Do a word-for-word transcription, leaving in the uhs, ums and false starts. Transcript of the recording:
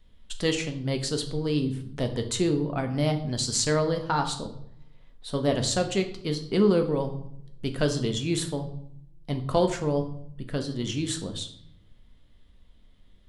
Superstition makes us believe that the two are not necessarily hostile, so that a subject is illiberal because it is useful and cultural because it is useless.